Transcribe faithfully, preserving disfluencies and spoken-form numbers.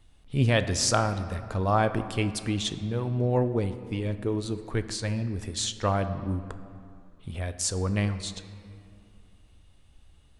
He had decided that Calliope Catesby should no more wake the echoes of quicksand with his strident whoop. He had so announced.